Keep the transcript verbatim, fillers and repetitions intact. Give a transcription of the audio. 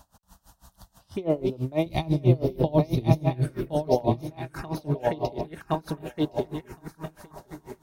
Here is the main enemy forces, forces concentrated, concentrated, concentrated.